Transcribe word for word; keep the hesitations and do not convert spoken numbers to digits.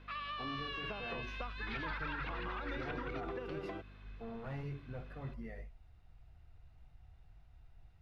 On va le cordier.